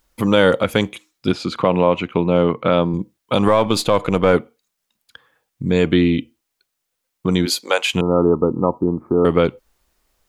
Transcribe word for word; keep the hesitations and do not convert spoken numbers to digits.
from there, I think this is chronological now. Um, and Rob was talking about maybe when he was mentioning earlier about not being sure about